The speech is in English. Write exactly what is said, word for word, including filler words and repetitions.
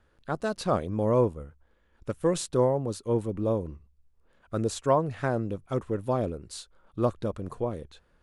At that time, moreover, the first storm was overblown, and the strong hand of outward violence locked up in quiet.